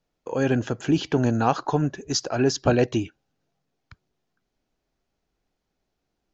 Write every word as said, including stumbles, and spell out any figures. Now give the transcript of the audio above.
euren Verpflichtungen nachkommt, ist alles paletti.